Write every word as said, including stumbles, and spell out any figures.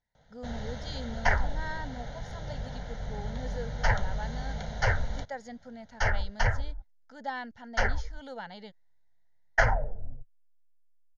गोमोयो दि नोंथाङा नखर सामलायगिरिफोरखौ नोजोर होआलाबानो डिटारजेन्टफोरनि थाखाय मोनसे गोदान फान्नायनि सोलो बानायदों।